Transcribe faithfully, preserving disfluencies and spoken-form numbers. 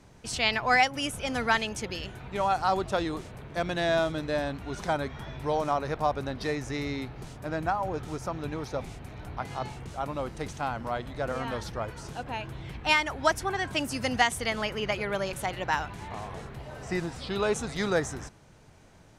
Or at least in the running to be? You know, I, I would tell you Eminem, and then was kind of rolling out of hip hop, and then Jay-Z, and then now with, with some of the newer stuff, I, I, I don't know, it takes time, right? You got to yeah. earn those stripes. Okay. And what's one of the things you've invested in lately that you're really excited about? Uh, see the shoelaces? U-laces.